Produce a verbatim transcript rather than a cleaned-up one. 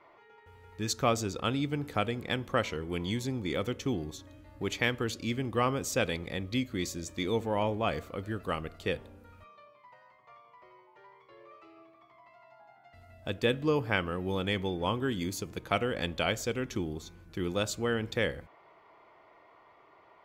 This causes uneven cutting and pressure when using the other tools, which hampers even grommet setting and decreases the overall life of your grommet kit. A dead blow hammer will enable longer use of the cutter and die setter tools through less wear and tear.